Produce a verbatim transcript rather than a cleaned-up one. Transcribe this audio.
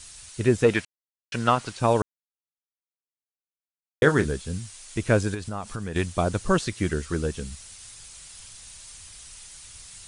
It is a determination not to tolerate their religion, because it is not permitted by the persecutor's religion.